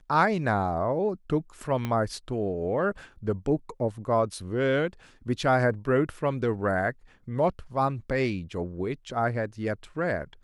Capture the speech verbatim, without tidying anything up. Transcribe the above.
I now took from my store the book of God's word, which I had brought from the wreck, not one page of which I had yet read.